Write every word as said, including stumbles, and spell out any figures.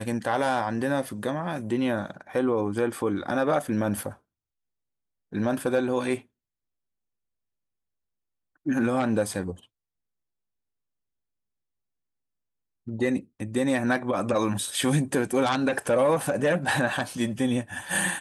لكن تعالى عندنا في الجامعة الدنيا حلوة وزي الفل. انا بقى في المنفى. المنفى ده اللي هو ايه؟ اللي هو هندسة يا باشا. الدنيا الدنيا هناك بقى ضلمة. شوف انت بتقول عندك طراوة في آداب. انا عندي الدنيا